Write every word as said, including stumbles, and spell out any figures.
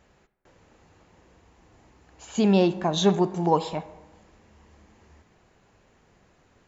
семейка живут лохи.